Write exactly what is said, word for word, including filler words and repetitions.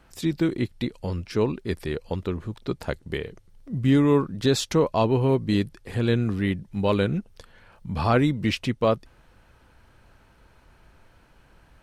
তৃতীয় একটি অঞ্চল এতে অন্তর্ভুক্ত থাকবে। ব্যুরোর জ্যেষ্ঠ আবহাওয়াবিদ হেলেন রিড বলেন, ভারী বৃষ্টিপাত